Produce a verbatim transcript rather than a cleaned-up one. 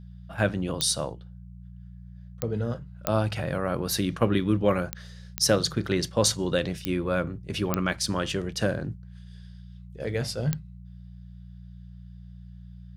having yours sold? Probably not. Oh, okay, all right. Well, so you probably would want to sell as quickly as possible then if you um, if you want to maximize your return. Yeah, I guess so.